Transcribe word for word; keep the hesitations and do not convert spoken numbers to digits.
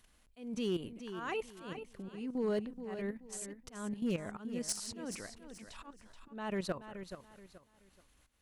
Indeed, Indeed, I think I we would we better would sit down here on this snowdrift and talk matters over.